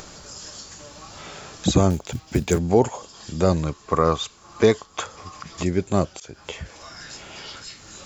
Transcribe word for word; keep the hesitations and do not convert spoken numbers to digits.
санкт петербург дачный проспект девятнадцать